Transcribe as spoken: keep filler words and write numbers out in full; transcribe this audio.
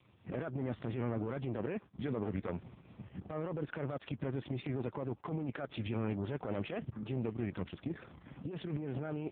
Radny Miasta Zielona Góra, dzień dobry. Dzień dobry, witam. Pan Robert Skarwacki, prezes Miejskiego Zakładu Komunikacji w Zielonej Górze, kłaniam się. Dzień dobry, witam wszystkich. Jest również z nami